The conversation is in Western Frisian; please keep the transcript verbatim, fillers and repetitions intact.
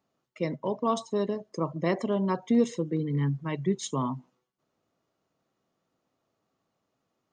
kin oplost wurde troch bettere natuerferbiningen mei Dútslân.